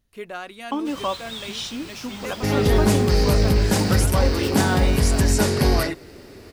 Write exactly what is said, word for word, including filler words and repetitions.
ਖਿਡਾਰੀਆਂ ਨੂੰ ਜਿੱਤਣ ਲਈ ਨਸ਼ੀਲੇ